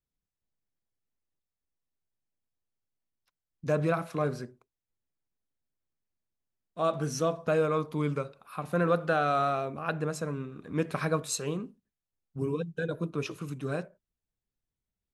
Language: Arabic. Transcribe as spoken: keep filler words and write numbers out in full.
ده بيلعب في لايبزيج. اه بالظبط، ايوه الواد الطويل ده حرفيا، الواد ده معدي مثلا متر حاجه و90. والواد ده انا كنت بشوف له فيديوهات.